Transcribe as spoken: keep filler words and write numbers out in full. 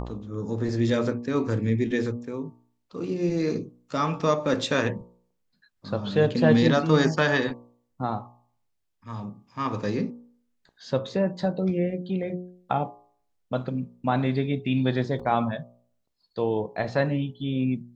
तो ऑफिस भी जा सकते हो, घर में भी रह सकते हो। तो ये काम तो आपका अच्छा है। हाँ, सबसे लेकिन अच्छा मेरा चीज तो ये है। ऐसा है। हाँ, हाँ हाँ, बताइए। सबसे अच्छा तो ये है कि लाइक आप, मतलब मान लीजिए कि तीन बजे से काम है, तो ऐसा नहीं कि